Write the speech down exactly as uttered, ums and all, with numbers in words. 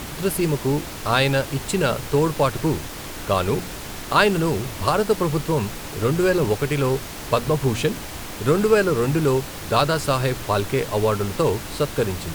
చిత్రసీమకు ఆయన ఇచ్చిన తోడ్పాటుకు గాను ఆయనను భారత ప్రభుత్వం రెండువేల ఒకటిలో పద్మభూషణ్, రెండువేల రెండులో దాదాసాహెబ్ ఫాల్కే అవార్డులతో సత్కరించింది.